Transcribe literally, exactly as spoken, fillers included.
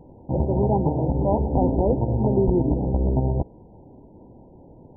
Segurament això el rei no li diria.